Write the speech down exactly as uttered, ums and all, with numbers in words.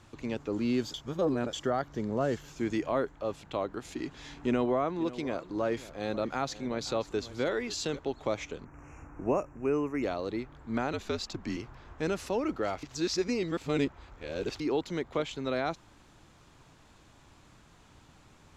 looking at the leaves, extracting life through the art of photography. You know, where I'm looking at life and I'm asking myself this very simple question. What will reality manifest to be in a photograph? It's just funny. Yeah, that's the ultimate question that I asked.